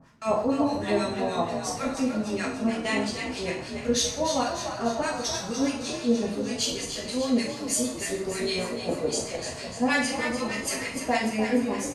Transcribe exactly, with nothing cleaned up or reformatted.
А, оновлюємо спортивні майданчики при школах, а також великі і невеличкі стадіони по всій території області. Наразі проводиться капітальний ремонт